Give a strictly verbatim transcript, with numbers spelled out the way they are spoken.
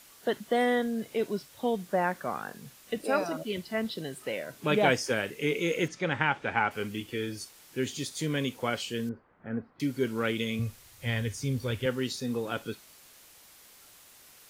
but then it was pulled back on. It sounds yeah. like the intention is there. Like yes. I said, it, it, it's going to have to happen because there's just too many questions, and it's too good writing, and it seems like every single episode